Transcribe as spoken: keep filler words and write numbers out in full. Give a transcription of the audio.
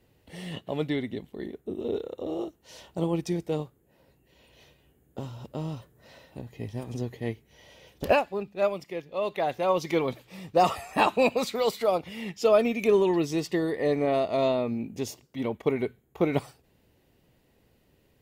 I'm gonna do it again for you. Uh, I don't want to do it though. Uh, uh, okay, that one's okay. That one, that one's good. Oh god, that was a good one. That, that one was real strong. So I need to get a little resistor and uh, um, just you know put it put it on.